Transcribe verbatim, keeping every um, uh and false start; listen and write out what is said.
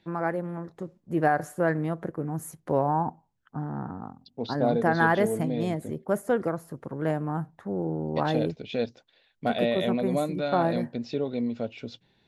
magari molto diverso dal mio perché non si può eh, Spostare allontanare sei disagevolmente. mesi. Questo è il grosso problema. Tu E hai, certo, certo, tu ma che è, è cosa una pensi di domanda, è un fare? pensiero che mi faccio